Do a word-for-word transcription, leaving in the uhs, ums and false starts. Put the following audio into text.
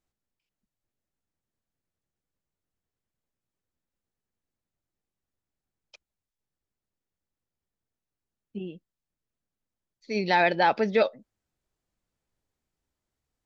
Sí, sí, la verdad, pues yo,